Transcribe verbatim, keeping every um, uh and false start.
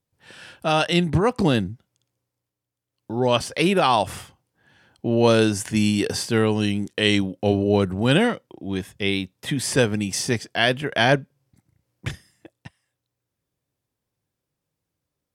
Uh, in Brooklyn, Ross Adolph was the Sterling A Award winner with a two seventy-six ad, ad